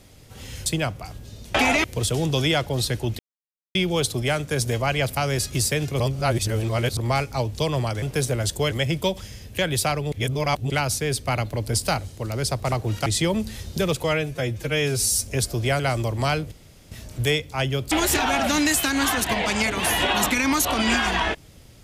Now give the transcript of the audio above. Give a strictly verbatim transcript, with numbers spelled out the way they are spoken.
Sinapa. Por segundo día consecutivo, estudiantes de varias fases y centros de adición normal autónoma de la Escuela de México realizaron clases para protestar por la desaparición de los cuarenta y tres estudiantes de la normal de Ayotzinapa. Queremos saber dónde están nuestros compañeros. Los queremos conmigo.